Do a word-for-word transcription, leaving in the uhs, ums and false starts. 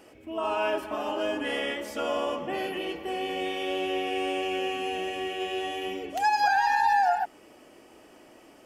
Flies pollinate so many things.